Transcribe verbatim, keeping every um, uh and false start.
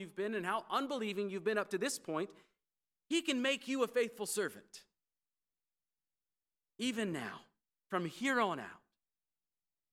you've been and how unbelieving you've been up to this point, he can make you a faithful servant. Even now, from here on out.